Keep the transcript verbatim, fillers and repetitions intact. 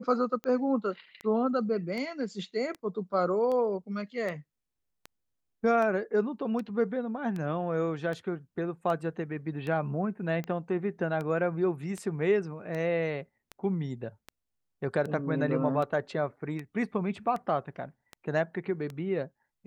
fazer outra pergunta. Tu anda bebendo esses tempos? Tu parou? Como é que é? Cara, eu não tô muito bebendo mais, não. Eu já acho que eu- pelo fato de já ter bebido já muito, né? Então eu tô evitando. Agora o meu vício mesmo é comida. Eu quero estar comendo ali Comida, uma né? batatinha frita, principalmente batata, cara. Porque na época que eu bebia,